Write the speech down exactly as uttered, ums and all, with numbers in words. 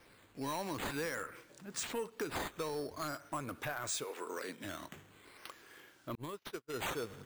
We're almost there. Let's focus, though, on the Passover right now. Uh, most of us have